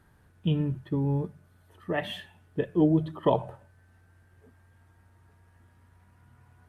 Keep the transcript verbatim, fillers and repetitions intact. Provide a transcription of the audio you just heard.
in to thresh the oat crop.